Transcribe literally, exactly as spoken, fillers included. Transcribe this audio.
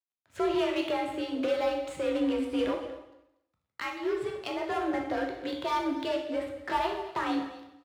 So here we can see daylight saving is zero, and using another method we can get this current time